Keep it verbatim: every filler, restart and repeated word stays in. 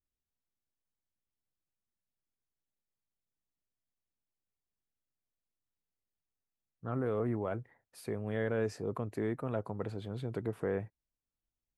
No le doy igual. Estoy muy agradecido contigo y con la conversación. Siento que fue